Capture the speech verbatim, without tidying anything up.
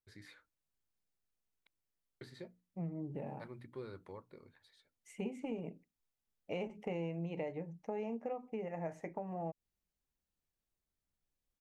Ejercicio. ¿Ejercicio? Mm, ya. ¿Algún tipo de deporte o ejercicio? Sí, sí. Este, mira, yo estoy en CrossFit desde hace como